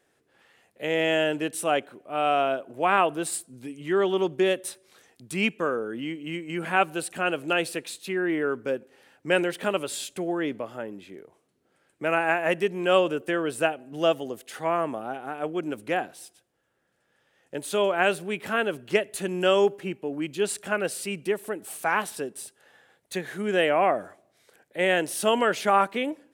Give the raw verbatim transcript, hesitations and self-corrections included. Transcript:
And it's like, uh, wow, this you're a little bit deeper. You, you, you have this kind of nice exterior, but man, there's kind of a story behind you. Man, I, I didn't know that there was that level of trauma. I, I wouldn't have guessed. And so as we kind of get to know people, we just kind of see different facets to who they are. And some are shocking,